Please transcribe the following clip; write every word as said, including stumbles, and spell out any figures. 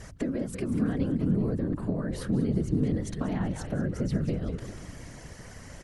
The risk of running the northern course when it is menaced by icebergs is revealed.